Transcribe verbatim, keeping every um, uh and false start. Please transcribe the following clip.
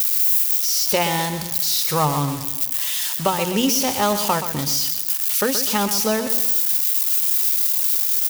Stand Strong by Lisa L. Harkness, First Counselor